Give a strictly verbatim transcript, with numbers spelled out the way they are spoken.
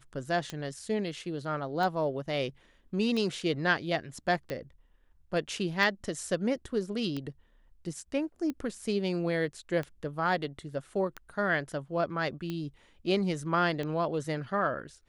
possession as soon as she was on a level with a meaning she had not yet inspected, but she had to submit to his lead, distinctly perceiving where its drift divided to the forked currents of what might be in his mind and what was in hers.